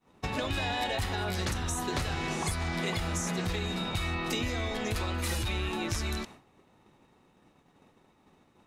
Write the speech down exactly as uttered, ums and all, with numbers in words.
No matter how they toss the dice, it has to be the only one for me is you.